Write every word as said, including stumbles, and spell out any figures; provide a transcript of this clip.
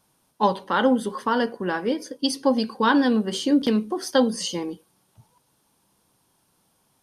odparł zuchwale kulawiec i z powikłanym wysiłkiem powstał z ziemi.